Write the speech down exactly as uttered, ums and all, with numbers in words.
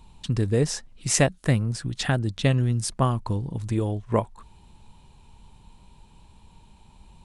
To this, he said things which had the genuine sparkle of the old rock.